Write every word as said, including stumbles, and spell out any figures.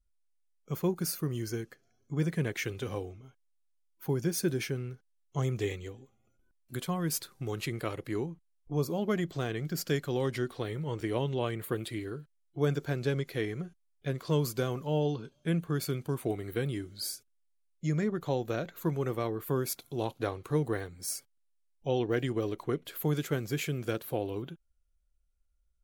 A focus for music with a connection to home. For this edition, I'm Daniel. Guitarist Monching Carpio was already planning to stake a larger claim on the online frontier when the pandemic came and closed down all in-person performing venues. You may recall that from one of our first lockdown programs. Already well equipped for the transition that followed,